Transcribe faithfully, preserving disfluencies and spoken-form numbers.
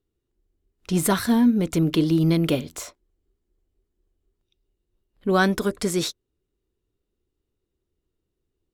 Die Sache mit dem geliehenen Geld. Luan drückte sich